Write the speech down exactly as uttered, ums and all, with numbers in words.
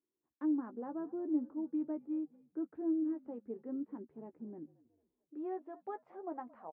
आं माब्लाबाबो नोंखौ बेबादि गोख्रों हास्थायफेरगोन सानफेराखैमोन। बेयो जोबोद सोमोनांथाव।